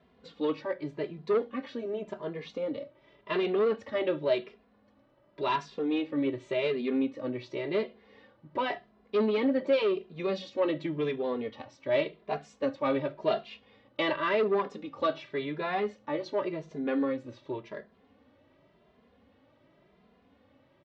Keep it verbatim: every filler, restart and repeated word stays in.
this flowchart is that you don't actually need to understand it. And I know that's kind of like blasphemy for me to say that you don't need to understand it, but in the end of the day, you guys just want to do really well on your test, right? That's that's why we have Clutch. And I want to be Clutch for you guys. I just want you guys to memorize this flowchart.